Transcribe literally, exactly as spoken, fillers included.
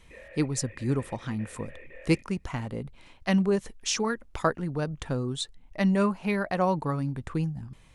It was a beautiful hindfoot, thickly padded, and with short, partly webbed toes, and no hair at all growing between them.